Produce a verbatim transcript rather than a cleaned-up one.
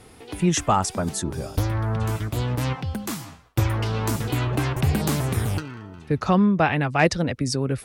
Viel Spaß beim Zuhören. Willkommen bei einer weiteren Episode